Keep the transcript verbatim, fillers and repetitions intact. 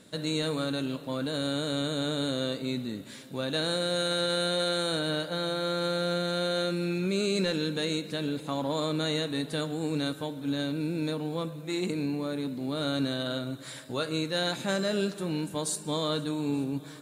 ولا القلائد ولا آمين البيت الحرام يبتغون فضلا من ربهم ورضوانا وإذا حللتم فاصطادوا